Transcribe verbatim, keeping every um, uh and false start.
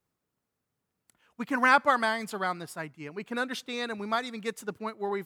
We can wrap our minds around this idea. We can understand, and we might even get to the point where we